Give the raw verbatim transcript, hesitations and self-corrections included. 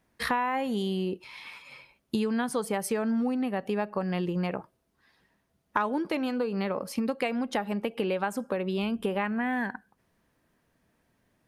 y, y una asociación muy negativa con el dinero. Aún teniendo dinero, siento que hay mucha gente que le va súper bien, que gana